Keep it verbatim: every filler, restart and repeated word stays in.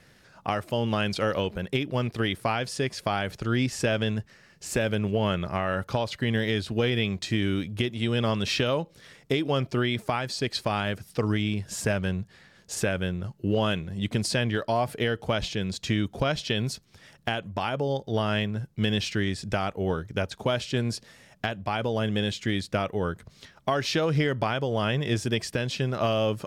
Our phone lines are open, eight one three, five six five, three seven seven one. Our call screener is waiting to get you in on the show, eight one three, five six five, three seven seven one. You can send your off-air questions to questions at bible line ministries dot org. That's questions at bible line ministries dot org. Our show here, Bible Line, is an extension of